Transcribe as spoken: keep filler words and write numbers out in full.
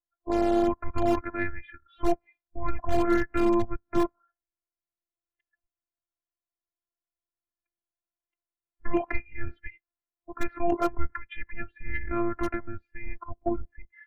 Rocky U S B. Okay, so I'm going to G P M C, uh, .msc, compose C,